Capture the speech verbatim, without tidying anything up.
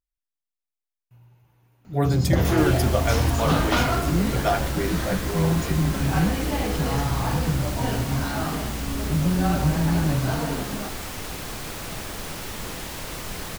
More than two-thirds of the island's population was evacuated by the Royal Navy.